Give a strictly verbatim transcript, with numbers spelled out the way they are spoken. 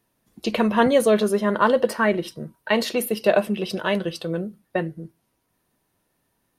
Die Kampagne sollte sich an alle Beteiligten, einschließlich der öffentlichen Einrichtungen, wenden.